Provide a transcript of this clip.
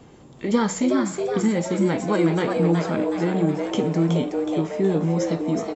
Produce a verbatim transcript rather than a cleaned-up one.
yeah same lah isn't it the same like what you like most right then you keep doing it you'll feel the most happy what